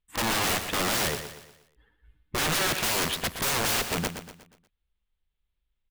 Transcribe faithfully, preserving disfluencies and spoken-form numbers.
from the left to right. By their approach, the far right would